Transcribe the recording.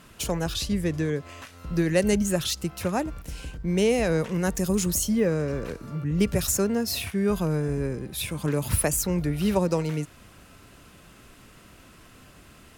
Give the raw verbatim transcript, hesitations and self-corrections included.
en archives et de, de l'analyse architecturale, mais euh, on interroge aussi euh, les personnes sur, euh, sur leur façon de vivre dans les maisons.